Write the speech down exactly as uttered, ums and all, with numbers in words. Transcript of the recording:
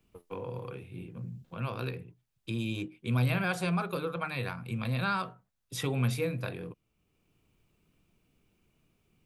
Y, bueno, vale. Y, y mañana me vas a llamar de otra manera. Y mañana, según me sienta, yo.